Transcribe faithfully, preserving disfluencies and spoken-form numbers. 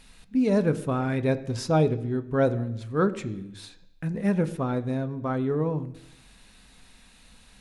Be edified at the sight of your brethren's virtues, and edify them by your own.